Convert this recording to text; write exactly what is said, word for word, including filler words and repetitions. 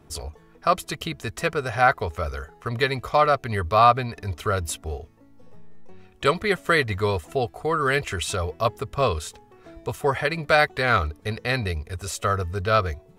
helps to keep the tip of the hackle feather from getting caught up in your bobbin and thread spool. Don't be afraid to go a full quarter inch or so up the post before heading back down and ending at the start of the dubbing.